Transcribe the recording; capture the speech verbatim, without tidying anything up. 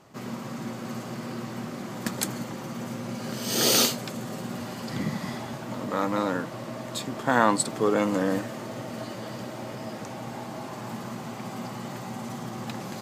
About another two pounds to put in there.